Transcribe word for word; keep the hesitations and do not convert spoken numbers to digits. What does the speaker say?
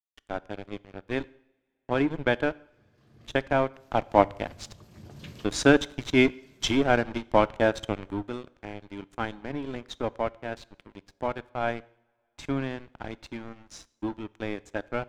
چاہتا رہے میرا دل. اور even better check out are pod cost. تو سرچ کیجیے جی are M D podcast on Google and you will find many links to are podcast including Spotify, tune in, I tunes, Google Play et cetera.